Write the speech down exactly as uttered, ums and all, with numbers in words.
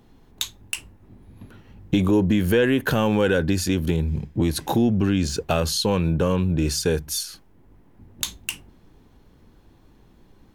E go be very calm weather this evening with cool breeze as sun don dey set.